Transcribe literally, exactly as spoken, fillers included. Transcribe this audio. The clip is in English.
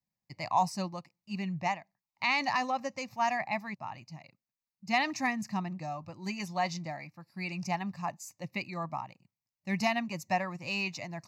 They also look even better. And I love that they flatter every body type. Denim trends come and go, but Lee is legendary for creating denim cuts that fit your body. Their denim gets better with age, and their